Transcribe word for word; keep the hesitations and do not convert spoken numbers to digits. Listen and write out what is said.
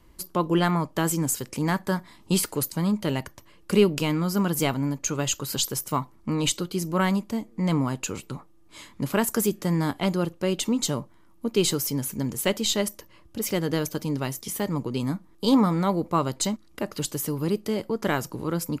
по-голяма от тази на светлината, изкуствен интелект, криогенно замразяване на човешко същество. Нищо от избораните не му е чуждо. Но в разказите на Едуард Пейдж Мичел, отишъл си на седемдесет и шест през хиляда деветстотин двадесет и седма година, има много повече, както ще се уверите от разговора с